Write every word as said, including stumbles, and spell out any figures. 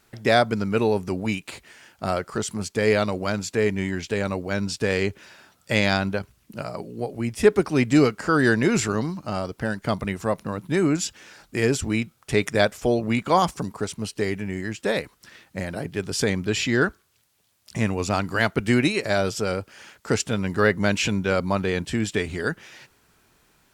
dab in the middle of the week, uh, Christmas Day on a Wednesday, New Year's Day on a Wednesday. And uh, what we typically do at Courier Newsroom, uh, the parent company for Up North News, is we take that full week off from Christmas Day to New Year's Day. And I did the same this year and was on grandpa duty, as uh, Kristen and Greg mentioned uh, Monday and Tuesday here.